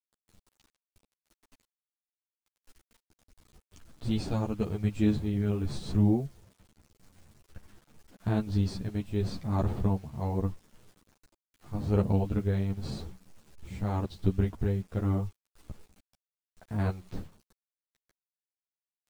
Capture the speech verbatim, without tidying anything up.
These are the images we will list through, and these images are from our other older games, Shards the Brick Breaker and